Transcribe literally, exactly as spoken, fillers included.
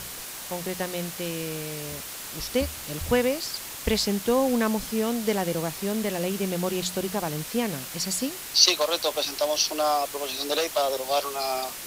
Concretamente, usted, el jueves, presentó una moción de la derogación de la Ley de Memoria Histórica Valenciana, ¿es así? Sí, correcto. Presentamos una proposición de ley para derogar una